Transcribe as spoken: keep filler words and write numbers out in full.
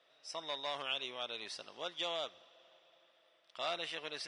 صلى الله عليه وعلى اله وسلم. والجواب قال شيخ الإسلام